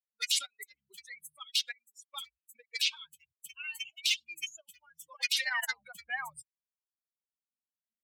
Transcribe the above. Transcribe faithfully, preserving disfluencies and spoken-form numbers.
The Sunday with James Fox, James Fox, nigga hot. I hate you so much, slow it down, hook up bounce.